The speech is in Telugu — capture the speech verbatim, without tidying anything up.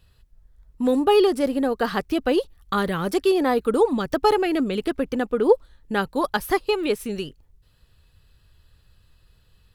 ముంబైలో జరిగిన ఒక హత్యపై ఆ రాజకీయ నాయకుడు మతపరమైన మెలిక పెట్టినప్పుడు నాకు అసహ్యం వేసింది.